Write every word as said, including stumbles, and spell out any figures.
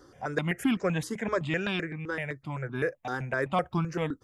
அந்த மிட்ஃபீல்ட் கொஞ்சம் சீக்கிரமா ஜெல் ஆயிருக்குன்னு தான் எனக்கு தோணுது. அண்ட் ஐ தாட் கொஞ்சம்